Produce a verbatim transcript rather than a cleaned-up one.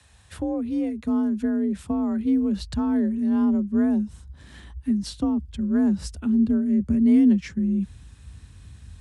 Before he had gone very far, he was tired and out of breath, and stopped to rest under a banana tree.